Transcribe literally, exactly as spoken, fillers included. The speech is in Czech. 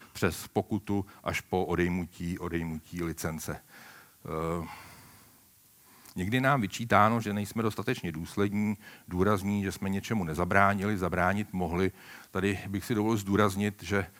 přes pokutu až po odejmutí, odejmutí licence. Někdy nám vyčítáno, že nejsme dostatečně důslední, důrazní, že jsme něčemu nezabránili, zabránit mohli. Tady bych si dovolil zdůraznit, že